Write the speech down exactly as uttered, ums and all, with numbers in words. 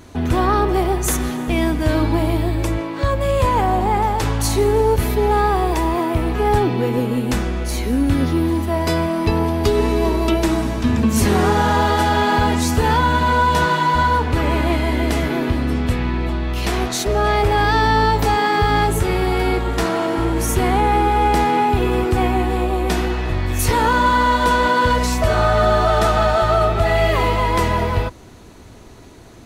Promise in the wind, on the air, to fly away to you there. Touch the wind, catch my love as it goes sailing. Touch the wind.